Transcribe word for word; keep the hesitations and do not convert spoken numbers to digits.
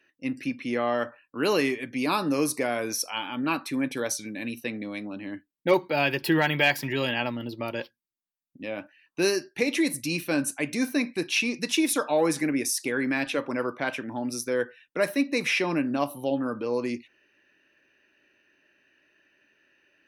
in P P R. Really, beyond those guys, I'm not too interested in anything New England here. Nope, uh, the two running backs and Julian Edelman is about it. Yeah. The Patriots defense, I do think the Chief, the Chiefs are always going to be a scary matchup whenever Patrick Mahomes is there, but I think they've shown enough vulnerability.